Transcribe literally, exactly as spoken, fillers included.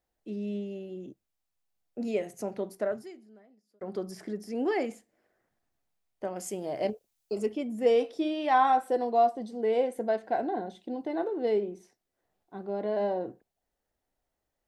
E, e são todos traduzidos, né? Eles foram todos escritos em inglês. Então, assim, é, é coisa que dizer que, ah, você não gosta de ler, você vai ficar. Não, acho que não tem nada a ver isso. Agora,